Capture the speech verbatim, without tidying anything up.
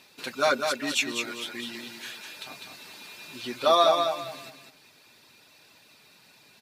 тогда обеспечивают и еда,